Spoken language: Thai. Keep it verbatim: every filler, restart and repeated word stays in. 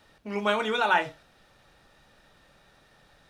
มึงรู้ไหมวันนี้วันอะไร